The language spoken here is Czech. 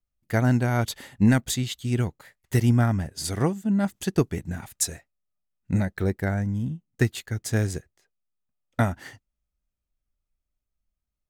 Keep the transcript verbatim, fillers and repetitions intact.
Kalendář na příští rok, který máme zrovna v předobědnávce. Na klekání tečka cé zet. A